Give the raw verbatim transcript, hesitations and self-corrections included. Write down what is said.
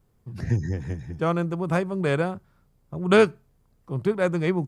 Cho nên tôi mới thấy vấn đề đó không được. Còn trước đây tôi nghĩ mục